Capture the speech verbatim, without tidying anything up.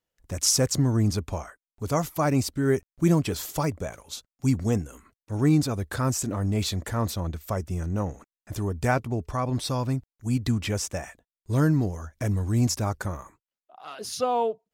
that sets Marines apart. With our fighting spirit, we don't just fight battles, we win them. Marines are the constant our nation counts on to fight the unknown. And through adaptable problem solving, we do just that. Learn more at marines dot com. Uh, so